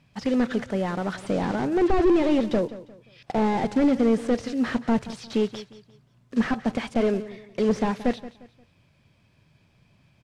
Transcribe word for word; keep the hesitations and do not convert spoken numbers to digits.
أتقول ما أخلق طيارة باخذ سيارة من باب إني أغير جو. أتمنى أن يصير في محطات تجيك محطة تحترم المسافر